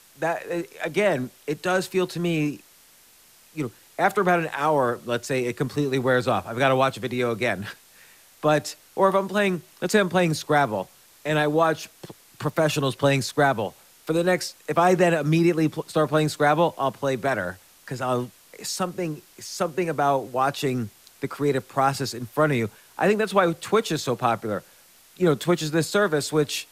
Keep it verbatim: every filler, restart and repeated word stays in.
that, again, it does feel to me, you know, after about an hour, let's say it completely wears off. I've got to watch a video again. But, or if I'm playing, let's say I'm playing Scrabble and I watch p- professionals playing Scrabble. For the next, if I then immediately pl- start playing Scrabble, I'll play better because I'll, something, something about watching the creative process in front of you. I think that's why Twitch is so popular. You know, Twitch is this service which